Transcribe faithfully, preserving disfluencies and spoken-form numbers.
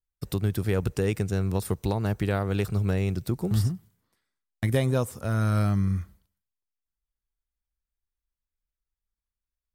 wat tot nu toe voor jou betekent en wat voor plannen heb je daar wellicht nog mee in de toekomst? Mm-hmm. Ik denk dat um,